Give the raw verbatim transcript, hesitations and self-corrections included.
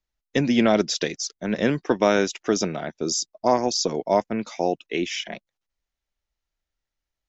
In the United States, an improvised prison knife is also often called a shank.